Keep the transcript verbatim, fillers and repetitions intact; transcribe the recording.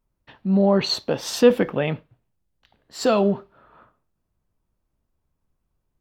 more specifically. So